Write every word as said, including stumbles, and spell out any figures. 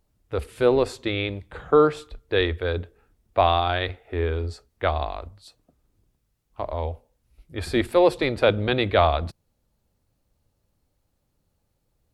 the Philistine cursed David by his gods. Uh-oh. You see, Philistines had many gods.